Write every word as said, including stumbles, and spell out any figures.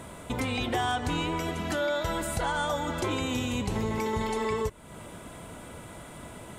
Thì đã biết cớ sao thì buồn.